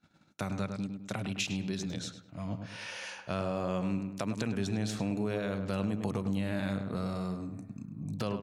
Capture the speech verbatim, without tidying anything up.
standardní tradiční biznis. No. Tam ten biznis funguje velmi podobně.